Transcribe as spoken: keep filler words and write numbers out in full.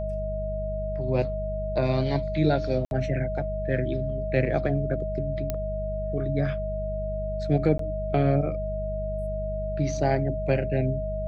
buat uh, ngabdi lah ke masyarakat dari ilmu, dari apa yang gue dapetin di kuliah. Semoga uh, bisa nyebar dan